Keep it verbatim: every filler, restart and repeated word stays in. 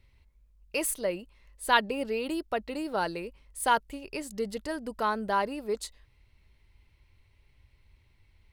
ਇਸ ਲਈ ਸਾਡੇ ਰੇਹੜੀ ਪਟੜੀ ਵਾਲੇ ਸਾਥੀ ਇਸ ਡਿਜੀਟਲ ਦੁਕਾਨਦਾਰੀ ਵਿੱਚ